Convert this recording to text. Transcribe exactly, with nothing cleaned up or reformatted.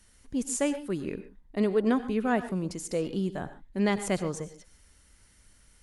Be safe for you, and it would not be right for me to stay either, and that settles it.